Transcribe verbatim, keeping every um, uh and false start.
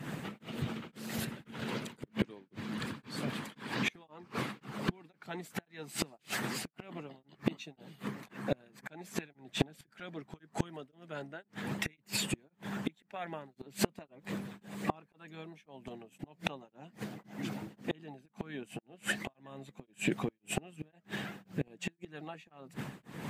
Şu an burada kanister yazısı var. Scrubber'ımın içine, e, kanisterimin içine Scrubber koyup koymadığımı benden teyit istiyor. İki parmağınızı ıslatarak arkada görmüş olduğunuz noktalara elinizi koyuyorsunuz, parmağınızı koyuyorsunuz ve e, çizgilerin aşağı